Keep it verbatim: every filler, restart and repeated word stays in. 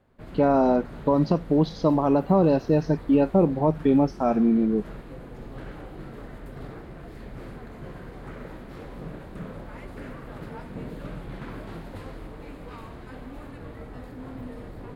क्या कौन सा पोस्ट संभाला था और ऐसे ऐसा किया था और बहुत फेमस था आर्मी में वो।